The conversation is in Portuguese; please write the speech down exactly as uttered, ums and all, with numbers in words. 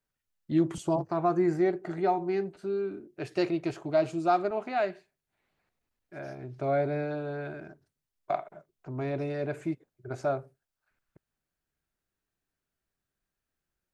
E o pessoal estava a dizer que realmente as técnicas que o gajo usava eram reais. Uh, então era... Pá, também era, era fixe, engraçado.